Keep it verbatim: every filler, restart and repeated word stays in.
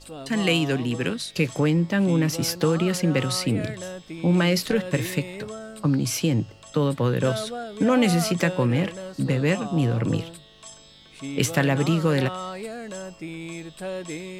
¿Han leído libros que cuentan unas historias inverosímiles? Un maestro es perfecto, omnisciente, todopoderoso. No necesita comer, beber ni dormir. Está al abrigo de la